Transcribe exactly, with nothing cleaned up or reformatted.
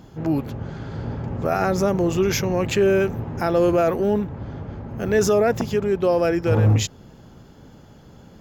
بود و عرضم به حضور شما که علاوه بر اون نظارتی که روی داوری داره میشه